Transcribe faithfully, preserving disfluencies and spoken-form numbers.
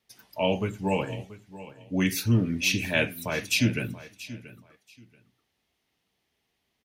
Albert Roy, with whom she had five children.